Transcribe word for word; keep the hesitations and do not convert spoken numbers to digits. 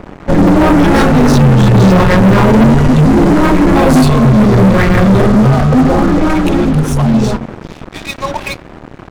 Ele não